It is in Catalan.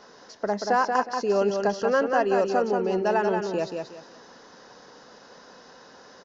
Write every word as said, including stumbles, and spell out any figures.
expressar accions que són anteriors al moment de l'enunciació.